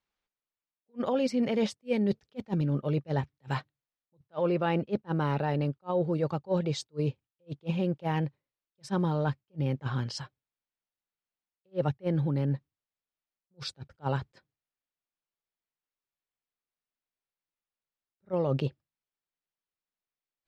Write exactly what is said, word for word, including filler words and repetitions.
Kun olisin edes tiennyt, ketä minun oli pelättävä, mutta oli vain epämääräinen kauhu, joka kohdistui ei kehenkään ja samalla keneen tahansa. Eeva Tenhunen, Mustat kalat. Prologi.